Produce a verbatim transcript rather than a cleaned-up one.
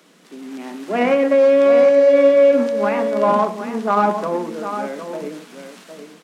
Sing and wailing when losses are told of their fate.